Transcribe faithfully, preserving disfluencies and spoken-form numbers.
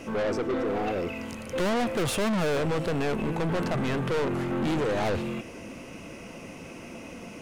Todas las personas debemos tener un comportamiento ideal.